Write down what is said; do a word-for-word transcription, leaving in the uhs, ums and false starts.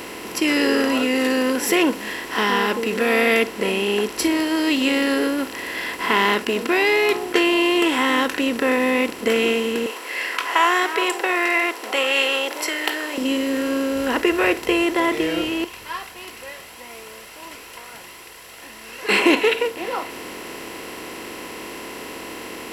to you. Sing happy birthday to you. Happy birthday, happy birthday. Happy birthday to you. Happy birthday, Daddy. Happy birthday. So fun.